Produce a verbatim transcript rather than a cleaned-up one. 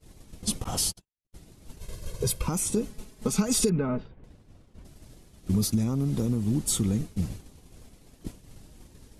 Es passt. Es passte? Was heißt denn das? Du musst lernen, deine Wut zu lenken.